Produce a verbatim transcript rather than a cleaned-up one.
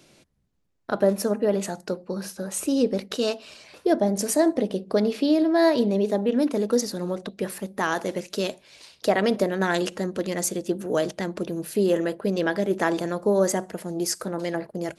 Ma penso proprio all'esatto opposto. Sì, perché io penso sempre che con i film inevitabilmente le cose sono molto più affrettate, perché chiaramente non hai il tempo di una serie T V, hai il tempo di un film, e quindi magari tagliano cose, approfondiscono meno alcuni